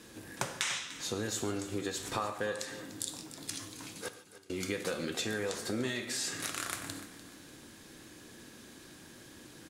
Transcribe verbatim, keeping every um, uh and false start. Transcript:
So this one, you just pop it. You get the materials to mix.